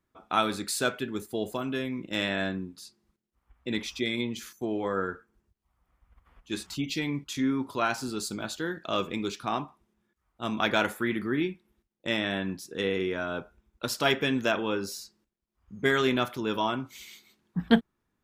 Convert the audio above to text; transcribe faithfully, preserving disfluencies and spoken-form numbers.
I was accepted with full funding, and in exchange for just teaching two classes a semester of English Comp, um, I got a free degree and a uh, a stipend that was barely enough to live on.